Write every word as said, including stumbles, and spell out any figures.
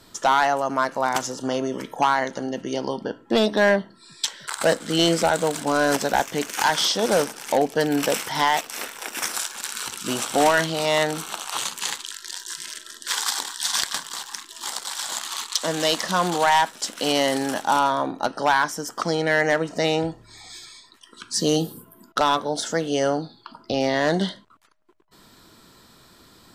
style of my glasses maybe required them to be a little bit bigger. But these are the ones that I picked. I should have opened the pack beforehand. And they come wrapped in um, a glasses cleaner and everything. See? Goggles for you. And